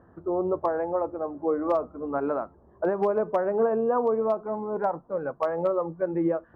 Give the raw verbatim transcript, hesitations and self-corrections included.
തോന്നുന്ന പഴങ്ങളൊക്കെ നമുക്ക് ഒഴിവാക്കുന്നത് നല്ലതാണ്. അതേപോലെ പഴങ്ങളെല്ലാം ഒഴിവാക്കണം എന്നൊരു അർത്ഥമില്ല. പഴങ്ങൾ നമുക്ക് എന്ത് ചെയ്യാം,